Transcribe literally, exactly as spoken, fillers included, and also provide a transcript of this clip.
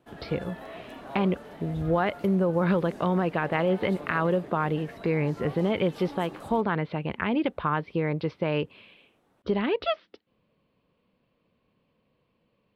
too. And what in the world, like, oh my God, that is an out of body experience, isn't it? It's just like, hold on a second. I need to pause here and just say, did I just